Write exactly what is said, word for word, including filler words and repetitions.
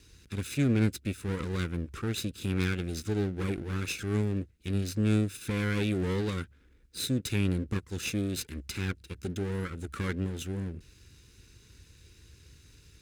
At a few minutes before eleven, Percy came out of his little whitewashed room in his new ferraiuola, soutane and buckle shoes, and tapped at the door of the cardinal's room.